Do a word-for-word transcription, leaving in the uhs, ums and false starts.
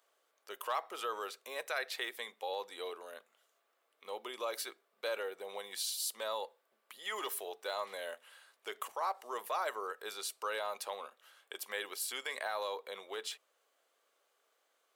The Crop Preserver's anti-chafing ball deodorant. Nobody likes it better than when you smell beautiful down there. The Crop Reviver is a spray-on toner. It's made with soothing aloe in which